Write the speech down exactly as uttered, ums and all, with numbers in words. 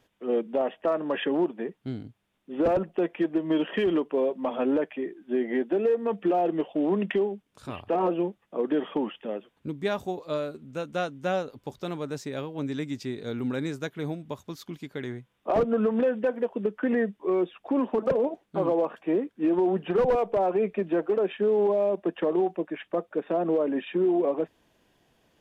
داستان مشهور دی. زالته کې د مرخیلو په محله کې زیږیدل م پلار می خون کې استاد او ډیر خو استاد. نو بیا خو د د د پښتنو به داسې هغه غوندې لګي چې لومړنۍ زده کړې هم په خپل سکول کې کړې وي. او نو لومړنۍ زده کړې خو د کلي سکول خو نه و. هغه وخت کې یو وجره وه په هغې کې جګړه شوې وه په چړو پکې شپږ کسان والي شوي وو. هغه